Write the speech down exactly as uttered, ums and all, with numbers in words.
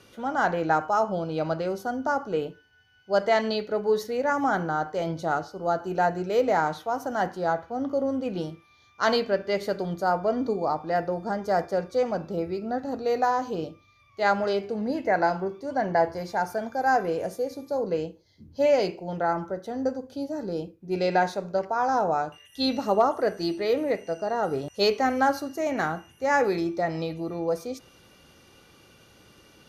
लक्ष्मण आलेला पाहून यमदेव संतापले व त्यांनी प्रभू श्रीरामांना त्यांच्या सुरुवातीला दिलेल्या आश्वासनाची आठवण करून दिली आणि प्रत्यक्ष तुमचा बंधू आपल्या दोघांच्या चर्चेमध्ये विघ्न ठरलेला आहे, त्यामुळे तुम्ही त्याला मृत्यूदंडाचे शासन करावे असे सुचवले। हे ऐकून राम प्रचंड दुःखी झाले। दिलेला शब्द पाळावा की भावाप्रती प्रेम व्यक्त करावे हे त्यांना सुचेना। त्यावेळी त्यांनी गुरु वशिष्ठ